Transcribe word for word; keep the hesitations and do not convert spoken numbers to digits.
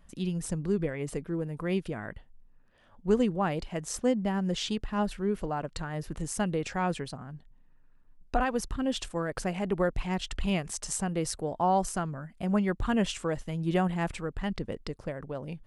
eating some blueberries that grew in the graveyard. Willie White had slid down the sheep house roof a lot of times with his Sunday trousers on. But I was punished for it because I had to wear patched pants to Sunday school all summer, and when you're punished for a thing, you don't have to repent of it, declared Willie.